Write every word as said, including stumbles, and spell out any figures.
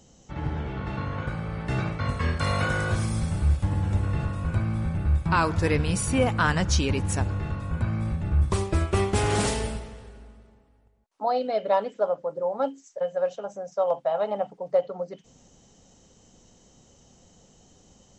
Autor emisije Ana Ćirica. Moje ime je Branislava Podrumac, završila sam solo pevanje na Fakultetu muzičkog